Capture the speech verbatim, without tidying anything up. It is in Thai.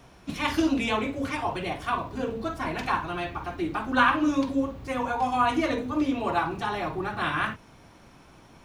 แค่ครึ่งเดียวนี่กูแค่ออกไปแดกข้าวกับเพื่อนกูก็ใส่หน้ากากอนามัยปกติปะกูล้างมือกูเจลแอลกอฮอล์อะไรที่อะไรกูก็มีหมดอ่ะมึงจะอะไรกับกูนักหนา